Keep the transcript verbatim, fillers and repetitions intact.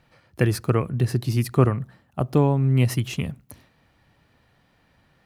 tedy skoro deset tisíc korun, a to měsíčně.